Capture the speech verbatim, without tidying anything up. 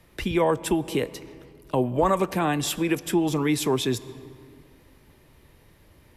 P R Toolkit, a one-of-a-kind suite of tools and resources